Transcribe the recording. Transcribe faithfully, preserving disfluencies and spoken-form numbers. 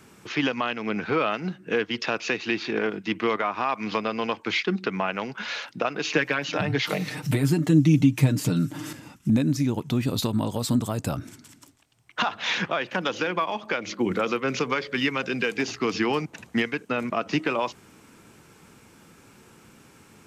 viele Meinungen hören, äh, wie tatsächlich äh, die Bürger haben, sondern nur noch bestimmte Meinungen, dann ist der Geist eingeschränkt. Wer sind denn die, die canceln? Nennen Sie durchaus doch mal Ross und Reiter. Ha, ich kann das selber auch ganz gut. Also wenn zum Beispiel jemand in der Diskussion mir mit einem Artikel aus